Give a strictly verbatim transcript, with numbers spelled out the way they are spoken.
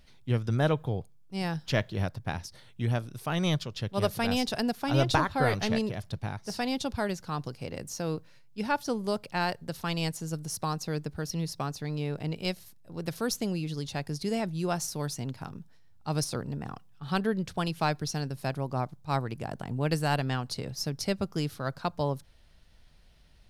You have the medical yeah. check you have to pass. You have the financial check well, you have the financial, to pass. And the financial uh, the background part, check I mean, you have to pass. The financial part is complicated. So you have to look at the finances of the sponsor, the person who's sponsoring you. And if well, the first thing we usually check is, do they have U S source income of a certain amount? one hundred twenty-five percent of the federal poverty guideline. What does that amount to? So typically for a couple of